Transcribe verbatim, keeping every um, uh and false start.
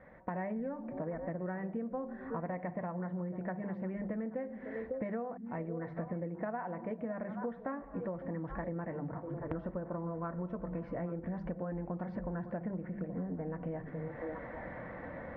Para ello, que todavía perdura en el tiempo, habrá que hacer algunas modificaciones, evidentemente, pero hay una situación delicada a la que hay que dar respuesta y todos tenemos que arrimar el hombro. No se puede prolongar mucho porque hay empresas que pueden encontrarse con una situación difícil, ¿eh? en la que ya...